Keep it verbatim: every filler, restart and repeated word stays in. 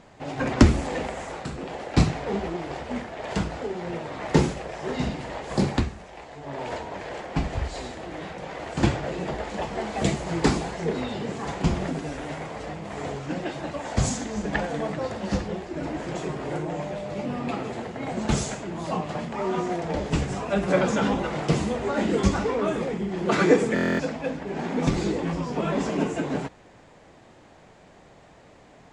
ありがとうございました。